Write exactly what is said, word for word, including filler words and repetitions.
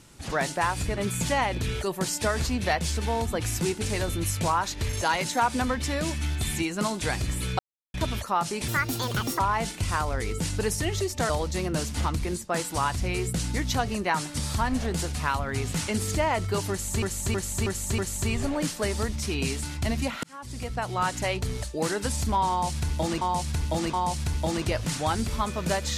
breadbasket. Instead, go for starchy vegetables like sweet potatoes and squash. Diet trap number two, seasonal drinks. A cup of coffee clocks in at five calories. But as soon as you start indulging in those pumpkin spice lattes, you're chugging down hundreds of calories. Instead, go for, se- for, se- for, se- for, se- for seasonally flavored teas. And if you have to get that latte, order the small, only, only, only get one pump of that